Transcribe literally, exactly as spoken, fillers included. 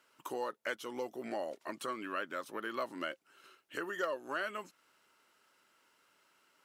caught at your local mall. I'm telling you, right? That's where they love them at. Here we go. Random